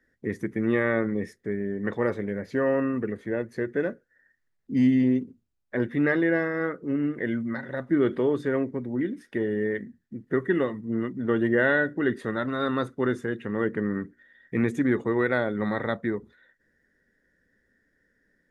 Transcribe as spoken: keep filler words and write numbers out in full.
este, tenían este, mejor aceleración, velocidad, etcétera. Y al final era un, el más rápido de todos, era un Hot Wheels, que creo que lo, lo llegué a coleccionar nada más por ese hecho, ¿no? De que en, en este videojuego era lo más rápido.